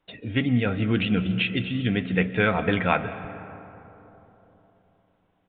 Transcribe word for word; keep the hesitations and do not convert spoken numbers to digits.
Velimir Živojinović étudie le métier d'acteur à Belgrade.